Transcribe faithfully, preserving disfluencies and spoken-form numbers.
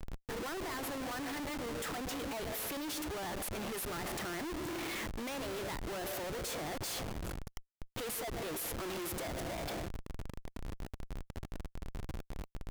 one thousand one hundred twenty-eight finished works in his lifetime, many that were for the church. He said this on his deathbed: